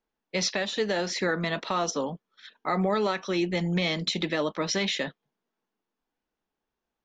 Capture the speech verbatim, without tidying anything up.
especially those who are menopausal, are more likely than men to develop rosacea.